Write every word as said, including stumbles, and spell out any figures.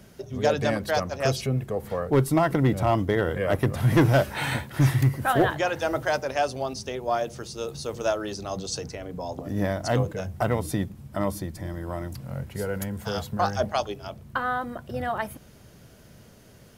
You've we got a Democrat that has Christian, go for it. Well, it's not going to be yeah. Tom Barrett. Yeah, I can tell you that. Probably not. We've got a Democrat that has won statewide, for so, so for that reason, I'll just say Tammy Baldwin. Yeah, I, okay. I don't see I don't see Tammy running. All right, you got a name for uh, us, Mary? I probably not. Um, you know, I. Th